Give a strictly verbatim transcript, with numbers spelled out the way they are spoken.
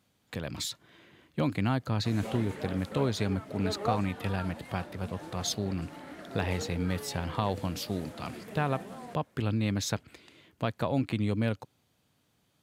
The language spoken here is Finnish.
kelemassa. Jonkin aikaa siinä tuijottelimme toisiamme, kunnes kauniit eläimet päättivät ottaa suunnan läheiseen metsään Hauhon suuntaan. Täällä Pappilanniemessä, vaikka onkin jo melko